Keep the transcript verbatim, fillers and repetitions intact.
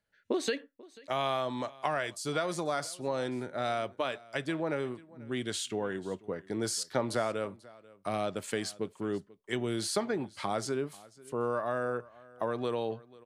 We'll see. We'll see. Um, all right. So that was the last one. Uh, but I did want to read a story real quick. And this comes out of uh, the Facebook group. It was something positive for our our little